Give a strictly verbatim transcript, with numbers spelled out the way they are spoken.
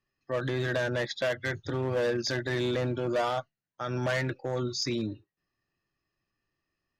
Produced and extracted through wells drilled into the unmined coal seam.